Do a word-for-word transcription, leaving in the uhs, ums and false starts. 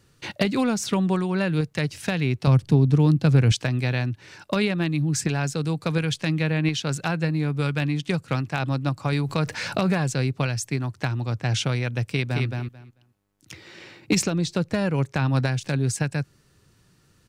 Egy olasz romboló lelőtt egy felé tartó drónt a Vörös-tengeren. A jemeni huszilázadók a Vörös-tengeren és az Adeni-öbölben is gyakran támadnak hajókat a gázai palesztinok támogatása érdekében. Iszlamista terrortámadást előzhetett